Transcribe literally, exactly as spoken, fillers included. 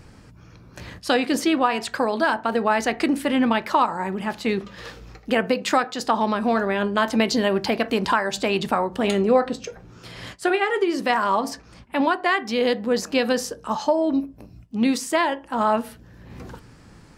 So you can see why it's curled up. Otherwise, I couldn't fit it in my car. I would have to get a big truck just to haul my horn around, not to mention that it would take up the entire stage if I were playing in the orchestra. So we added these valves, and what that did was give us a whole new set of